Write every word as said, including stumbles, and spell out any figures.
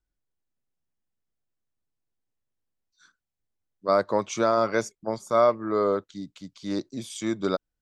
Bah, quand tu as un responsable euh, qui, qui, qui est issu de la